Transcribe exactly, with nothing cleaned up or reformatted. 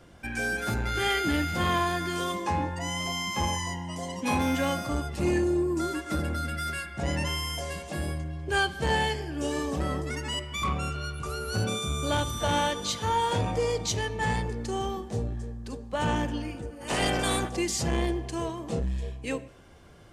Me ne vado, non gioco più, davvero, la faccia di cemento, tu parli e non ti sento, io